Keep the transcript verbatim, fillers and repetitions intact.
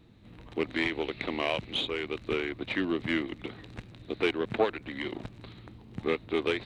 would be able to come out and say that they that you reviewed, that they'd reported to you, that uh, they